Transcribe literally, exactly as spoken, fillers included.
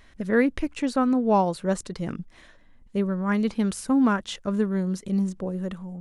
The very pictures on the walls rested him. They reminded him so much of the rooms in his boyhood home.